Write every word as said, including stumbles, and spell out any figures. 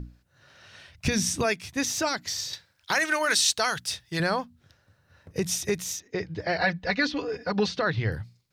Because, like, this sucks. I don't even know where to start, you know? It's, it's, it, I, I guess we'll, we'll start here.